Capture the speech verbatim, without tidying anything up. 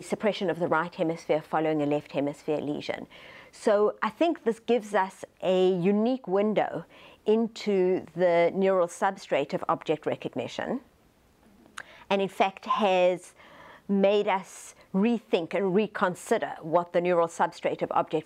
suppression of the right hemisphere following a left hemisphere lesion. So I think this gives us a unique window into the neural substrate of object recognition, and in fact has made us rethink and reconsider what the neural substrate of object